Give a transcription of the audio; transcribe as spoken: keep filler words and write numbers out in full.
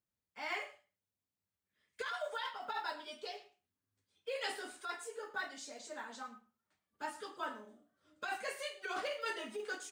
Hein? Quand vous voyez Papa Bamileke, il ne se fatigue pas de chercher l'argent. Parce que quoi non? Parce que si le rythme de vie que tu